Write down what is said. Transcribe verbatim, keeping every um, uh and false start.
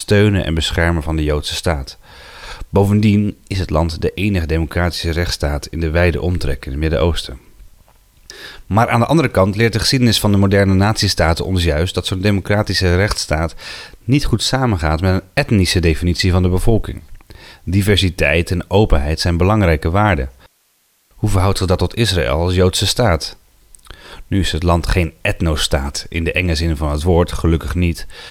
steunen en beschermen van de Joodse staat. Bovendien is het land de enige democratische rechtsstaat in de wijde omtrek in het Midden-Oosten. Maar aan de andere kant leert de geschiedenis van de moderne nazistaten ons juist dat zo'n democratische rechtsstaat niet goed samengaat met een etnische definitie van de bevolking. Diversiteit en openheid zijn belangrijke waarden. Hoe verhoudt zich dat tot Israël als Joodse staat? Nu is het land geen etnostaat in de enge zin van het woord, gelukkig niet,